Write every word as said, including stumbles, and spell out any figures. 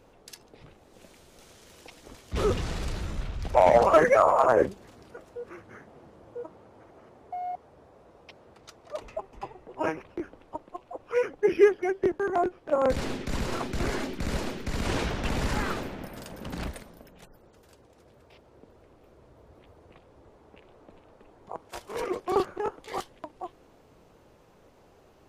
Oh my god! You just got super run stuck.